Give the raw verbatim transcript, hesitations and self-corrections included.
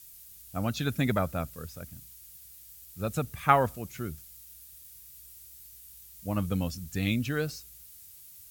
I want you to think about that for a second. That's a powerful truth. One of the most dangerous